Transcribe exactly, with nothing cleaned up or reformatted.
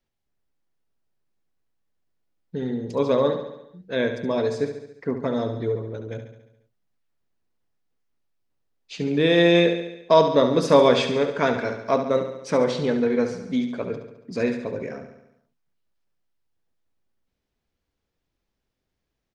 Hmm, o zaman evet maalesef Gökhan abi diyorum ben de. Şimdi Adnan mı Savaş mı? Kanka Adnan Savaş'ın yanında biraz değil kalır. Zayıf kalır yani.